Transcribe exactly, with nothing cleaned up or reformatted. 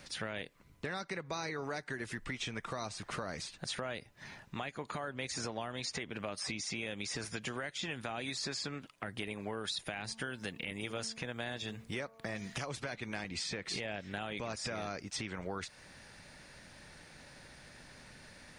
That's right. They're not going to buy your record if you're preaching the cross of Christ. That's right. Michael Card makes his alarming statement about C C M. He says the direction and value systems are getting worse faster than any of us can imagine. Yep, and that was back in ninety-six. Yeah, now you but, can see uh, it. It's even worse.